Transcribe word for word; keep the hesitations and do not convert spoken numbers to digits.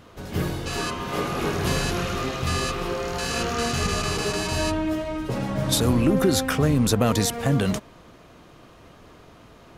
So Luca's claims about his pendant